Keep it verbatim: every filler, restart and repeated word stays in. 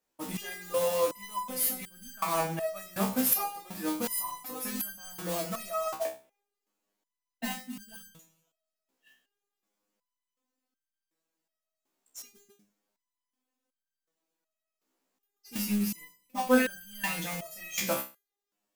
dicendo ti do questo tipo di carne, poi ti do quest'altro, poi ti do quest'altro, senza farlo annoiare. Sì, sì, sì, sì. Ma poi alla fine, diciamo, sei riuscito a